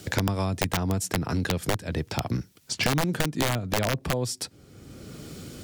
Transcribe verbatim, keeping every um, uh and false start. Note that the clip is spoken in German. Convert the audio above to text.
Kamera, die damals den Angriff miterlebt haben. Streamen könnt ihr The Outpost